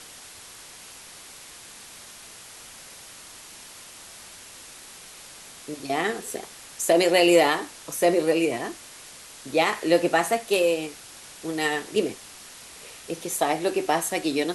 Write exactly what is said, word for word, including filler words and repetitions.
Ya, o sea, o sea, mi realidad, o sea, mi realidad. Ya, lo que pasa es que una, dime, es que sabes lo que pasa, que yo no